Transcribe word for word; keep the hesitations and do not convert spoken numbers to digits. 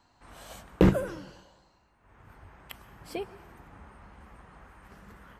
See?